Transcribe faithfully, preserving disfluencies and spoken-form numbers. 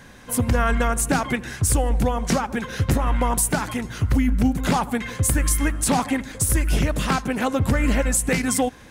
From nine non stopping, song brom dropping, prom mom stocking, we whoop coughing, sick slick talking, sick hip hopping, hella great headed staters.